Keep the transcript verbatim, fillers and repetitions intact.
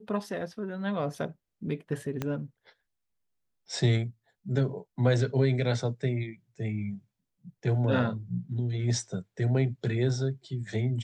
processo, fazendo negócio, sabe? Meio que terceirizando. Sim. Não, mas o engraçado tem, tem, tem uma. Ah, No Insta, tem uma empresa que vende